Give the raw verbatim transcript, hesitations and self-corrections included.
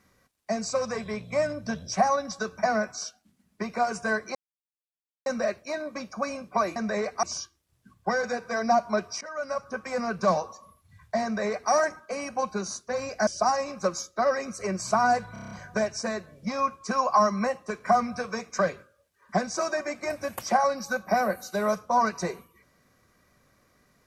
And so they begin to challenge the parents because they're in, in that in-between place, and they are where that they're not mature enough to be an adult, and they aren't able to stay as signs of stirrings inside that said, you too are meant to come to victory. And so they begin to challenge the parents, their authority.